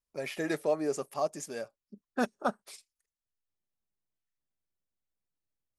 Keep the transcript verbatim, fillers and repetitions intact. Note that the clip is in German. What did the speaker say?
Weil stell dir vor, wie das auf Partys wäre.